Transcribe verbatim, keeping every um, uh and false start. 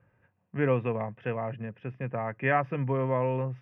Vyrozová převážně, přesně tak. Já jsem bojoval